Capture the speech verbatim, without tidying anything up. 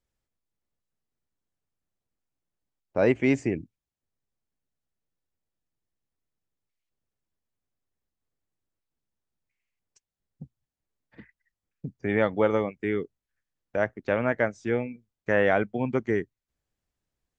Está difícil. Estoy de acuerdo contigo. O sea, escuchar una canción que llega al punto que